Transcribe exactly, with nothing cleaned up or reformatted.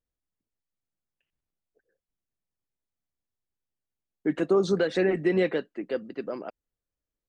انت تقصد عشان الدنيا كانت كانت بتبقى